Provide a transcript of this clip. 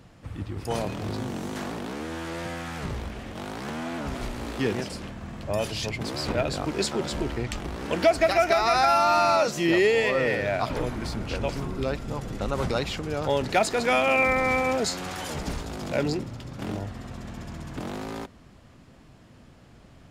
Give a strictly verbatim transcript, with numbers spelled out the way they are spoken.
Idiot. Vorderfuß. Hier jetzt. Ah, das war schon so. Ja, ist ja. gut, ist gut, ist gut. Okay. Und Gas, Gas, Gas, Gas, Gas! Yeah! Achtung, ein bisschen stoppen vielleicht noch. Und dann aber gleich schon wieder. Und Gas, Gas, Gas! Bremsen. Genau.